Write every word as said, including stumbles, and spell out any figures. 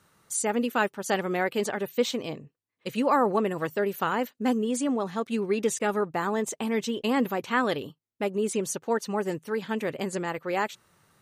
seventy-five percent of Americans are deficient in. If you are a woman over thirty-five, magnesium will help you rediscover balance, energy, and vitality. Magnesium supports more than three hundred enzymatic reactions.